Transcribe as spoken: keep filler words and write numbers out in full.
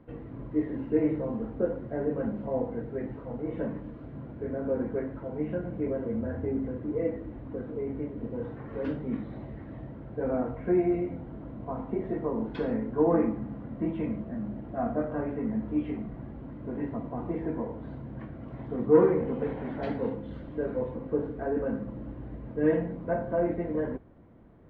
This is based on the third element of the Great Commission. Remember the Great Commission given in Matthew twenty-eight, verse eighteen to verse twenty. There are three participles there: going, teaching, and uh, baptizing and teaching. So these are participles. So going to make disciples, that was the first element. Then baptizing them